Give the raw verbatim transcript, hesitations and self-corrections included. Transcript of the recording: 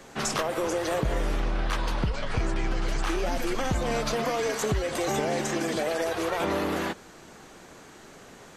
Sparkles and champagne. B I B my section, royalty, if it's sexy, man, that be my name.